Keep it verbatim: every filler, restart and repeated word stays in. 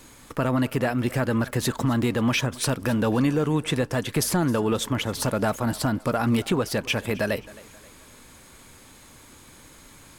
خبرونه کې د امریکا د مرکزی قوماندې د مشر څرګندونې لرو چې د تاجکستان له ولسمشر سره د افغانستان پر امنیتي وضعیت شخېدلی.